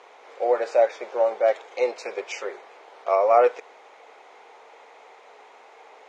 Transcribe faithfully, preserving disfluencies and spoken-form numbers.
or that's actually growing back into the tree. Uh, a lot of th